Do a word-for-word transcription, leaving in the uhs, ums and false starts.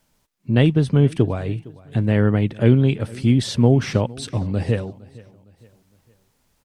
Neighbours moved away, and there remained only a few small shops on the hill.